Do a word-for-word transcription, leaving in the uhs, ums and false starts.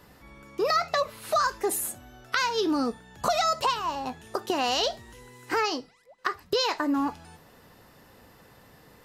not fox! I'm coyote! OK? はい。あ、で、あの、